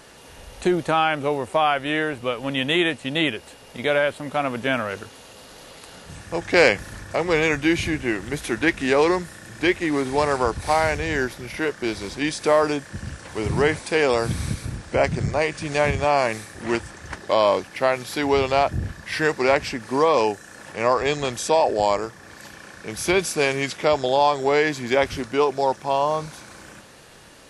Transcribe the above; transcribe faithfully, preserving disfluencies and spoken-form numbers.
two times over five years, but when you need it, you need it. You got to have some kind of a generator. Okay, I'm going to introduce you to Mister Dickie Odom. Dickie was one of our pioneers in the strip business. He started with Rafe Taylor back in nineteen ninety-nine with uh, trying to see whether or not shrimp would actually grow in our inland saltwater. And since then, he's come a long ways. He's actually built more ponds.